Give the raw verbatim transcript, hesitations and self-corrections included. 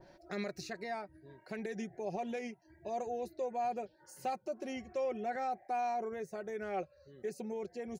ਅੰਮ੍ਰਿਤ ਛਕਿਆ ਖੰਡੇ ਦੀ ਪੋਹਲ ਲਈ। ਔਰ ਉਸ ਤੋਂ ਬਾਅਦ ਸੱਤ ਤਰੀਕ ਤੋਂ ਲਗਾਤਾਰ ਉਰੇ ਸਾਡੇ ਨਾਲ ਇਸ ਮੋਰਚੇ ਨੂੰ